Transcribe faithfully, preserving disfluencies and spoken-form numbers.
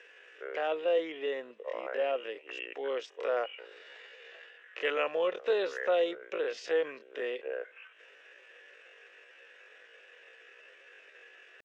cada identidad expuesta, que la muerte está ahí presente